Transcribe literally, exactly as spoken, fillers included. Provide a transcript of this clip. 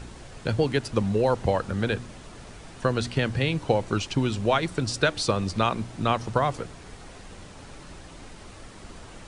Now we'll get to the more part in a minute. From his campaign coffers to his wife and stepson's not not for profit.